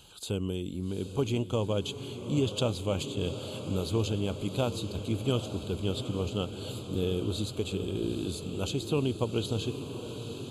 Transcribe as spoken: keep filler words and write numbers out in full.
Chcemy im podziękować i jest czas właśnie na złożenie aplikacji, takich wniosków. Te wnioski można uzyskać z naszej strony i pobrać z naszych